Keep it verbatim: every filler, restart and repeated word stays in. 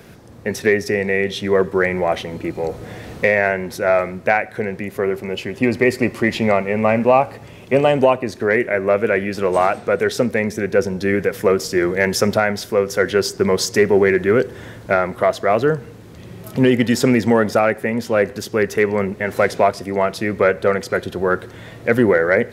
In today's day and age, you are brainwashing people. And um, that couldn't be further from the truth. He was basically preaching on inline block. Inline block is great. I love it. I use it a lot. But there's some things that it doesn't do that floats do. And sometimes floats are just the most stable way to do it um, cross-browser. You know, you could do some of these more exotic things like display table and, and flex blocks if you want to, but don't expect it to work everywhere, right?